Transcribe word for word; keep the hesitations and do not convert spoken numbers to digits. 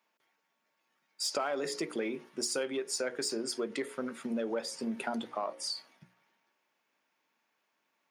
Stylistically, the Soviet circuses were different from their Western counterparts.